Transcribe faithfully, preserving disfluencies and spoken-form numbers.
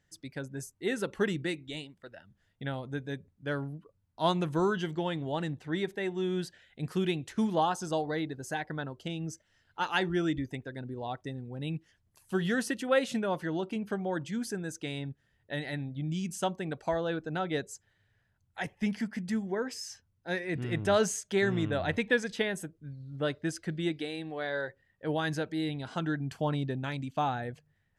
because this is a pretty big game for them. You know, the, the, they're on the verge of going one and three if they lose, including two losses already to the Sacramento Kings. I, I really do think they're going to be locked in and winning. For your situation, though, if you're looking for more juice in this game and, and you need something to parlay with the Nuggets, I think you could do worse. Uh, it, mm. it does scare mm. me, though. I think there's a chance that like this could be a game where it winds up being one hundred twenty to ninety-five.